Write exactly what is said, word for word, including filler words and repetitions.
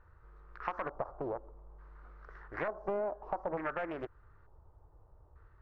حسب التخطيط غزة حسب المباني اللي